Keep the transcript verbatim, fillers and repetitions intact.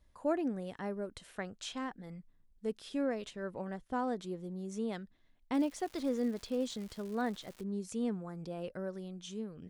Accordingly, I wrote to Frank Chapman, the curator of ornithology of the museum, and accepted his invitation to lunch at the museum one day early in June.